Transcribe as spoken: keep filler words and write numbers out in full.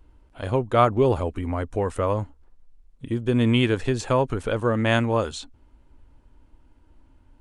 I hope God will help you, my poor fellow. You've been in need of His help if ever a man was."